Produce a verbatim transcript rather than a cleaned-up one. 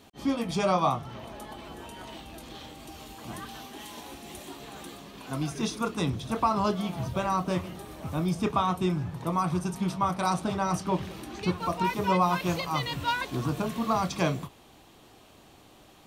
Filip Žerava. Na místě čtvrtým Štěpán Hledík z Benátek. Na místě pátým Tomáš Vesecký už má krásný náskok před Patrikem Novákem a Josefem Kudláčkem.